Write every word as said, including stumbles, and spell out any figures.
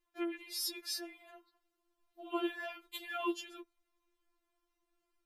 thirty-six a m Would have killed you.